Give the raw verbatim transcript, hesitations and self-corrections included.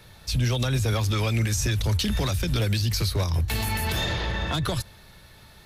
Si du journal, les averses devraient nous laisser tranquilles pour la fête de la musique ce soir. Un cortège